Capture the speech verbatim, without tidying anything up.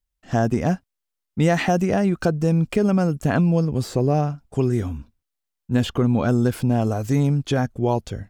هادئة. مياه هادئة يقدم كلمة للتأمل والصلاة كل يوم. نشكر مؤلفنا العظيم جاك والتر.